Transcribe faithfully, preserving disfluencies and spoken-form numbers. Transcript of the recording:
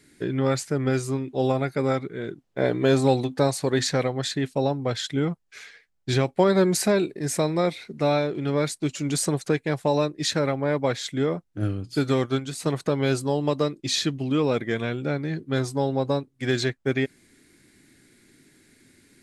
Üniversite mezun olana kadar e, e, mezun olduktan sonra iş arama şeyi falan başlıyor. Japonya'da misal insanlar daha üniversite üçüncü sınıftayken falan iş aramaya başlıyor. Evet. İşte dördüncü sınıfta mezun olmadan işi buluyorlar genelde. Hani mezun olmadan gidecekleri